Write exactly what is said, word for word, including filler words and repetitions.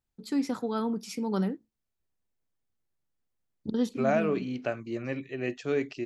mucho y se ha jugado muchísimo con él. No sé si... Claro, y también el, el hecho de que